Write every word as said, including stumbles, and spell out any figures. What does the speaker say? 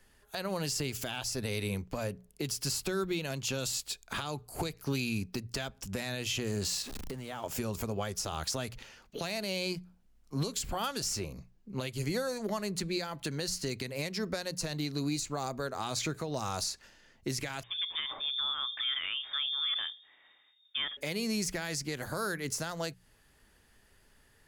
I don't want to say fascinating, but it's disturbing on just how quickly the depth vanishes in the outfield for the White Sox. Like, plan A looks promising. Like, if you're wanting to be optimistic, and Andrew Benintendi, Luis Robert, Oscar Colas is got... Any of these guys get hurt, it's not like